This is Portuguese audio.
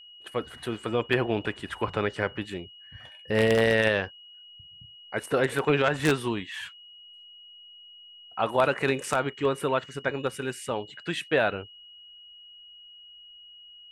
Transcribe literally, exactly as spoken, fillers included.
Deixa eu fa- deixa eu fazer uma pergunta aqui, te cortando aqui rapidinho. É, a gente tá a gente tá com o Jorge Jesus. Agora que a gente sabe que o Ancelotti vai ser técnico da seleção, o que que tu espera?